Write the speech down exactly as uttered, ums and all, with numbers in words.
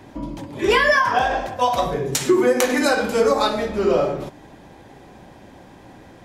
يلا لا وقفت. شوف هنا كده بتروح على مية دولار.